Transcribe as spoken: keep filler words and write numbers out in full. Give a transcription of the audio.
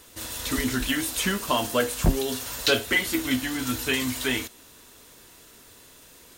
to introduce two complex tools that basically do the same thing.